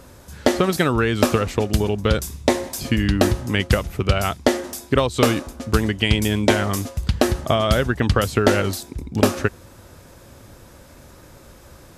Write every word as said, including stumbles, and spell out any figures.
So I'm just going to raise the threshold a little bit to make up for that. You could also bring the gain in down. Uh, every compressor has little tricks.